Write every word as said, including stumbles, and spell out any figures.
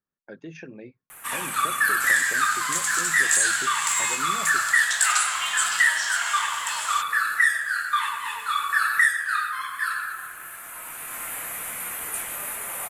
Additionally, any sexual content is not implicated as a method.